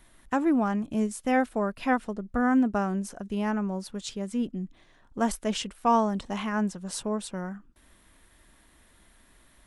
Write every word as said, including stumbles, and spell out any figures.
Everyone is therefore careful to burn the bones of the animals which he has eaten, lest they should fall into the hands of a sorcerer.